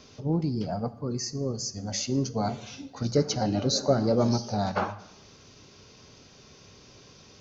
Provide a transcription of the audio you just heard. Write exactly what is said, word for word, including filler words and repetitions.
yaburiye abapolisi bose bashinjwa kurya cyane ruswa y'abamotari